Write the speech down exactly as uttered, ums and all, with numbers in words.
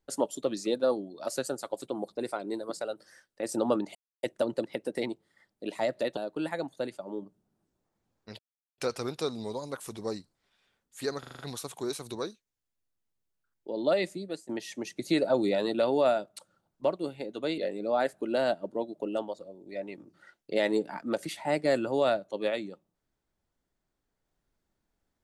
ناس مبسوطه بزياده واساسا ثقافتهم مختلفه عننا مثلا. تحس ان هم من حته وانت من حته تاني. الحياه بتاعتها كل حاجه مختلفه عموما. ط- طب انت الموضوع عندك في دبي، في اماكن مصيف كويسه في دبي؟ والله في، بس مش مش كتير قوي يعني، اللي هو برضه هي دبي يعني اللي هو عارف كلها ابراج وكلها مص... أو يعني يعني ما فيش حاجه اللي هو طبيعيه.